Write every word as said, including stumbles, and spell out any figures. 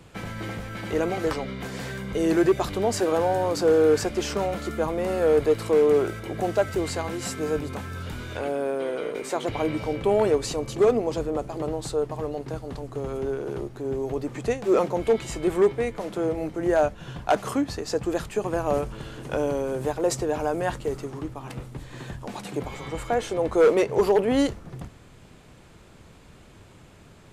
et l'amour des gens. Et le département, c'est vraiment euh, cet échelon qui permet euh, d'être euh, au contact et au service des habitants. Euh, Serge a parlé du canton, il y a aussi Antigone, où moi j'avais ma permanence parlementaire en tant qu'eurodéputé. Un canton qui s'est développé quand Montpellier a, a cru, c'est cette ouverture vers, euh, vers l'Est et vers la mer qui a été voulue par, en particulier par Georges Frêche. Donc, euh, mais aujourd'hui,